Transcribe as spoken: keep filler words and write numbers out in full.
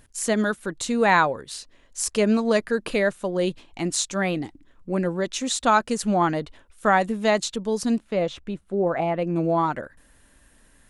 Simmer for two hours. Skim the liquor carefully and strain it. When a richer stock is wanted, fry the vegetables and fish before adding the water.